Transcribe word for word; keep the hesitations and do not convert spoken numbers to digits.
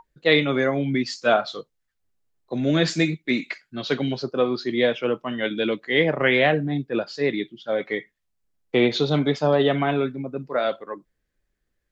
que ahí nos dieron un vistazo, como un sneak peek, no sé cómo se traduciría eso al español, de lo que es realmente la serie. Tú sabes que, que eso se empieza a llamar en la última temporada, pero